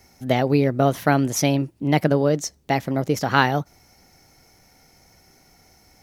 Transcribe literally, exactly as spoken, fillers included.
that we are both from the same neck of the woods, back from Northeast Ohio.